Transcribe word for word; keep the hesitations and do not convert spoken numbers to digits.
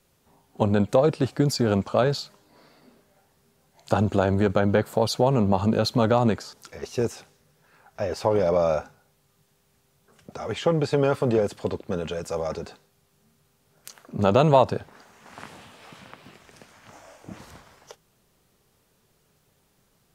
und einen deutlich günstigeren Preis, dann bleiben wir beim Back Force One und machen erstmal gar nichts. Echt jetzt? Ey, sorry, aber da habe ich schon ein bisschen mehr von dir als Produktmanager jetzt erwartet. Na dann warte.